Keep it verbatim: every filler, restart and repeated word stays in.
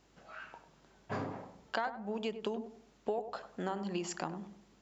как будет тупок на английском